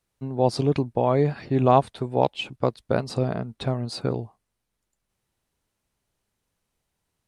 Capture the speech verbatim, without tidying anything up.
When was a little boy, he loved to watch Bud Spencer and Terence Hill.